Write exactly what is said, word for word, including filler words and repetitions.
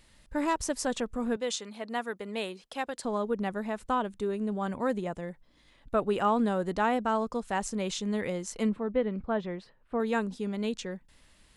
Perhaps if such a prohibition had never been made, Capitola would never have thought of doing the one or the other. But we all know the diabolical fascination there is in forbidden pleasures for young human nature.